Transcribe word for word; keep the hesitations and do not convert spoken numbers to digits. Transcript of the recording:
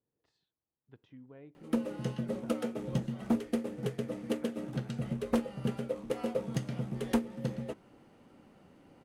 the two-way communication.